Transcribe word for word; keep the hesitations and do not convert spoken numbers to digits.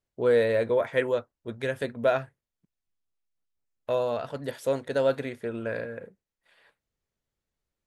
واجواء حلوه والجرافيك بقى. اه اخد لي حصان كده واجري في ال